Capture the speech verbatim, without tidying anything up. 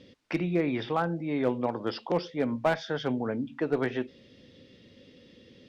Cria a Islàndia i el nord d'Escòcia en basses amb una mica de vegetació.